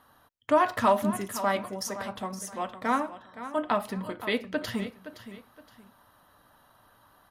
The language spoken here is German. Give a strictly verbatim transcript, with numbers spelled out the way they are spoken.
Dort kaufen sie zwei große Kartons Wodka und auf dem Rückweg betrinken.